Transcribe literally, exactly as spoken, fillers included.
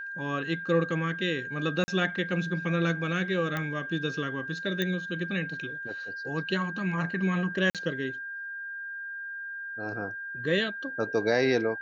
और एक करोड़ कमा के मतलब दस लाख के कम से कम पंद्रह लाख बना के और हम वापस दस लाख वापस कर देंगे उसको, कितना इंटरेस्ट लगेगा। अच्छा अच्छा और क्या होता, मार्केट मान लो क्रैश कर गई, हाँ हाँ, गए आप तो। तब तो गए ये लोग।